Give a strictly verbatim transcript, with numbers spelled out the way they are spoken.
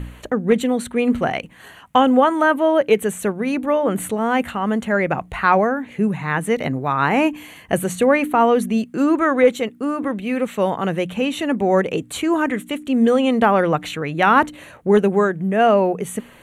original screenplay. On one level, it's a cerebral and sly commentary about power, who has it and why, as the story follows the uber-rich and uber-beautiful on a vacation aboard a two hundred fifty million dollars luxury yacht where the word no is